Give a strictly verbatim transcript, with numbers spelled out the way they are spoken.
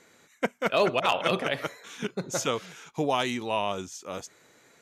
Oh, wow. Okay. So Hawaii laws uh,